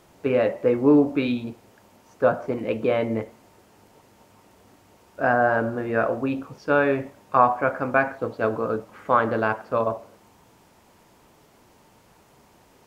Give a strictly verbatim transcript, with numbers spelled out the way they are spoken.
But yeah, they will be starting again um, maybe about a week or so after I come back, because obviously I've got to find a laptop,